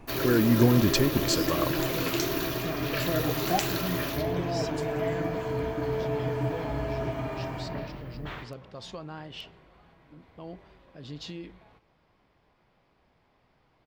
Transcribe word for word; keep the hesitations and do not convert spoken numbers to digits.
Where are you going to take me, said Bob. Os habitacionais. Então, a gente